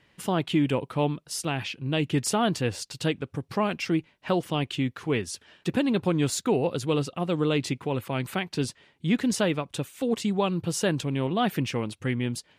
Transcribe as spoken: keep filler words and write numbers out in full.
healthiq.com slash naked scientist to take the proprietary Health I Q quiz. Depending upon your score, as well as other related qualifying factors, you can save up to forty-one percent on your life insurance premiums